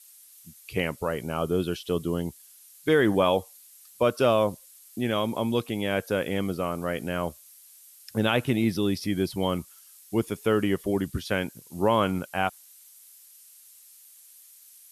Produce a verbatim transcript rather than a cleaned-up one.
camp right now. Those are still doing very well. But, uh, you know, I'm, I'm looking at uh, Amazon right now, and I can easily see this one with a thirty or forty percent run after